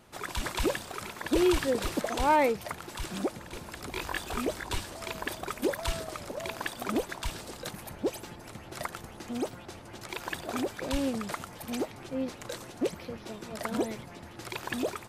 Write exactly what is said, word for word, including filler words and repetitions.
Jesus Christ. Dang. These kids are dying.